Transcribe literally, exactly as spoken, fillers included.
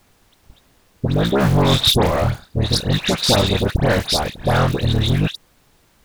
Membranospora is an intracellular parasite found in the human